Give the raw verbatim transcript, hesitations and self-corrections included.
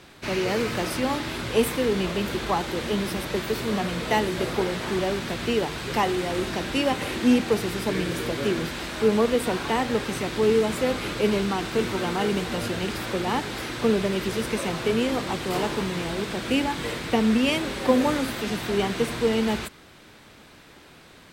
Calidad de educación este dos mil veinticuatro en los aspectos fundamentales de cobertura educativa, calidad educativa y procesos administrativos. Pudimos resaltar lo que se ha podido hacer en el marco del programa de alimentación escolar, con los beneficios que se han tenido a toda la comunidad educativa, también cómo nuestros estudiantes pueden acceder